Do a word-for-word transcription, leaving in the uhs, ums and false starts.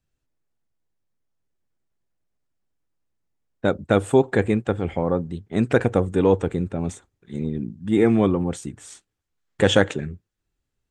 طب طب فكك انت في الحوارات دي، انت كتفضيلاتك انت مثلا يعني بي ام ولا مرسيدس كشكلا؟